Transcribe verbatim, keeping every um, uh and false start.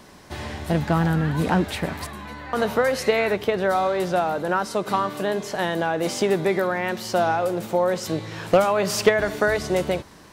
that have gone on the out trips. On the first day, the kids are always, uh, they're not so confident, and uh, they see the bigger ramps uh, out in the forest, and they're always scared at first, and they think,